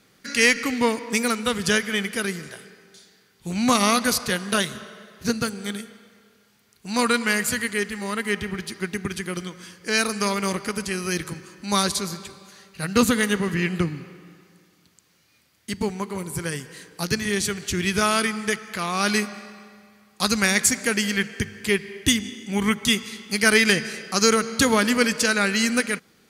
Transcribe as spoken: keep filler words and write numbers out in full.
കേൾക്കുമ്പോൾ നിങ്ങൾ എന്താ വിചാരിക്കണേ എനിക്കറിയില്ല. ഉമ്മ ആകെ സ്റ്റണ്ടായി. ഇതെന്താ ഇങ്ങനെ? ഉമ്മ ഉടൻ മാക്സിയൊക്കെ കയറ്റി മോനെ കയറ്റി പിടിച്ച് കെട്ടിപ്പിടിച്ച് കിടന്നു. വേറെന്തോ അവനെ ഉറക്കത്ത് ചെയ്തതായിരിക്കും. ഉമ്മ ആശ്വസിച്ചു. രണ്ടു ദിവസം കഴിഞ്ഞപ്പോൾ വീണ്ടും. ഇപ്പം ഉമ്മക്ക് മനസ്സിലായി. അതിനുശേഷം ചുരിദാറിൻ്റെ കാല് അത് മാക്സിക്കടിയിലിട്ട് കെട്ടി മുറുക്കി. നിങ്ങൾക്കറിയില്ലേ, അതൊരൊറ്റ വലി വലിച്ചാൽ അഴിയുന്ന കെട്ട്